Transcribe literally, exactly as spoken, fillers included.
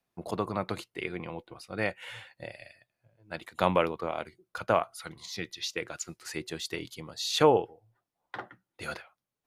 孤独な時っていうふうに思ってますので、えー、何か頑張ることがある方はそれに集中してガツンと成長していきましょう。ではでは。